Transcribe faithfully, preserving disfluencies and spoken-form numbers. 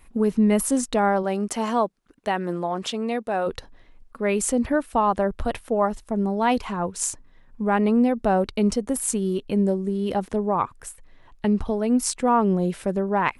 With Missus Darling to help them in launching their boat, Grace and her father put forth from the lighthouse, running their boat into the sea in the lee of the rocks, and pulling strongly for the wreck.